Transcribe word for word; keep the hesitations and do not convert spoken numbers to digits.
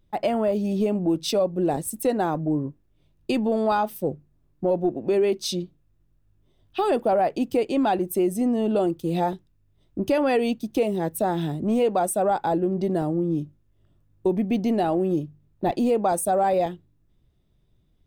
ha enweghị ihe mgbochi ọbụla site n'agbụrụ, ịbụ nwa afọ, maọbụ okpukperechi. Ha nwekwara ike ịmalite ezinụlọ nke ha, nke nwere ikike nhatanha n'ihe gbasara alụmdi na nwunye, obibi di na nwunye, na ihe gbasara ya.